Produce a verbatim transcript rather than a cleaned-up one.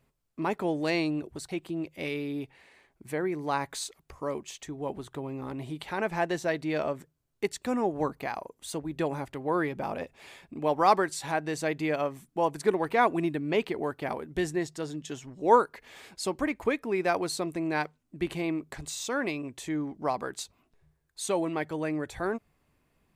Michael Lang was taking a very lax approach to what was going on. He kind of had this idea of, it's going to work out, so we don't have to worry about it. Well, Roberts had this idea of, well, if it's going to work out, we need to make it work out. Business doesn't just work. So pretty quickly, that was something that became concerning to Roberts. So when Michael Lang returned,